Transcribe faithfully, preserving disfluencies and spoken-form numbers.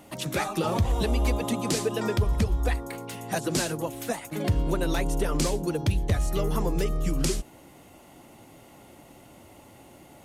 Back low, let me give it to you, baby, let me rub your back. As a matter of fact, when the lights down low with a beat that slow, I'ma make you look.